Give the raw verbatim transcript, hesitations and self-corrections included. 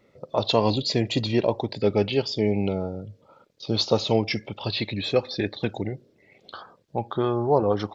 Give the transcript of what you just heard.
À Tarazout, c'est une petite ville à côté d'Agadir. C'est une, euh, c'est une station où tu peux pratiquer du surf. C'est très connu. Donc euh, voilà, je